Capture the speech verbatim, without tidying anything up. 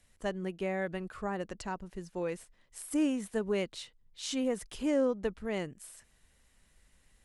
Suddenly Garabin cried at the top of his voice, "Seize the witch! She has killed the prince!"